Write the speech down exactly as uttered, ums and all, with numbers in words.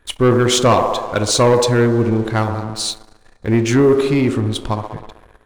Sperger stopped at a solitary wooden cowhouse, and he drew a key from his pocket.